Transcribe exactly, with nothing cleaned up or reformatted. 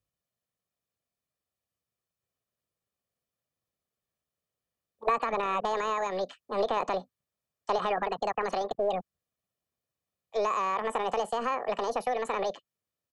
لا تعب، انا جايه معايا قوي امريكا، امريكا ايطاليا، ايطاليا حلوه برضه كده وفيها مصريين كتير. لا اروح مثلا ايطاليا سياحه، ولكن اعيش شغل مثلا امريكا.